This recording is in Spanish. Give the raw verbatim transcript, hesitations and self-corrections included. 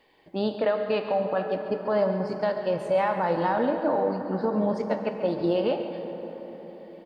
Sí, creo que con cualquier tipo de música que sea bailable o incluso música que te llegue,